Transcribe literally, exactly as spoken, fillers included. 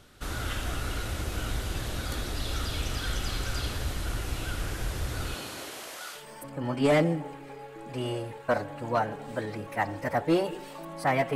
Kemudian diperjualbelikan, tetapi saya